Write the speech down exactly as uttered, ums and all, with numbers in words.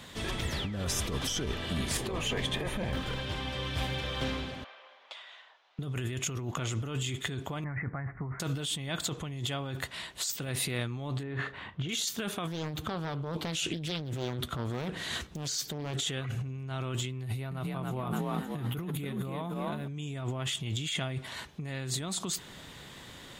Na sto trzy i sto sześć F M. Dobry wieczór, Łukasz Brodzik. Kłaniam się Państwu serdecznie jak co poniedziałek w strefie młodych. Dziś strefa wyjątkowa, bo też i dzień wyjątkowy. Stulecie narodzin Jana Pawła drugiego mija właśnie dzisiaj. W związku z